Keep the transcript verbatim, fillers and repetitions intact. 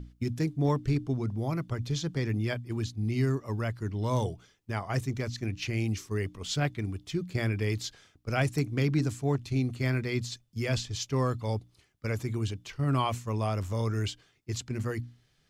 You'd think more people would want to participate, and yet it was near a record low. Now, I think that's going to change for April second with two candidates, but I think maybe the fourteen candidates, yes, historical, but I think it was a turnoff for a lot of voters. It's been a very